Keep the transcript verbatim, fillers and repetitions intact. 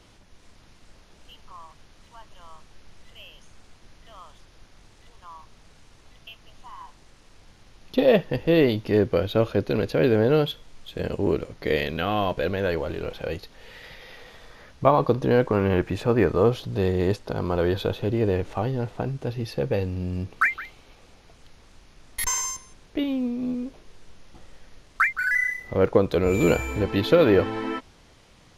cinco, cuatro, tres, dos, uno. Empezar. ¿Qué? Hey, ¿qué pasó, gente? ¿Me echabais de menos? Seguro que no, pero me da igual y lo sabéis. Vamos a continuar con el episodio dos de esta maravillosa serie de Final Fantasy siete. ¡Ping! A ver cuánto nos dura el episodio.